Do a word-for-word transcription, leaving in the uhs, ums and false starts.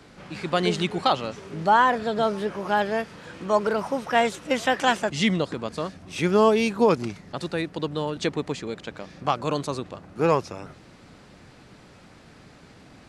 I chyba nieźli kucharze. Bardzo dobrzy kucharze, bo grochówka jest pierwsza klasa. Zimno chyba, co? Zimno i głodni. A tutaj podobno ciepły posiłek czeka. Ba, gorąca zupa. Gorąca.